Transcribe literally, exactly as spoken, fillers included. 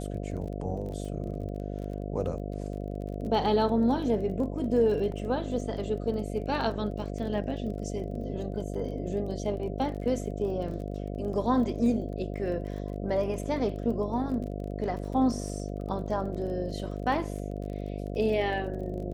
ce que tu en penses. euh, Voilà. Bah alors moi j'avais beaucoup de euh, tu vois je sa- je connaissais pas avant de partir là-bas je ne connaissais, je ne connaissais- je ne savais pas que c'était euh, une grande île et que Madagascar est plus grande que la France en termes de surface et euh,